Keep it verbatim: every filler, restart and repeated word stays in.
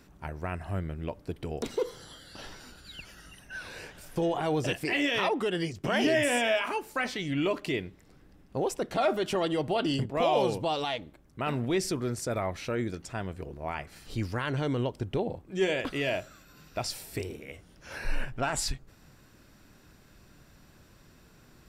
I ran home and locked the door. Thought I was a fit. Yeah, how good are these braids? Yeah, how fresh are you looking? And what's the curvature on your body? Bro, Pause, but like... Man whistled and said, I'll show you the time of your life. He ran home and locked the door. Yeah, yeah. That's fair. That's...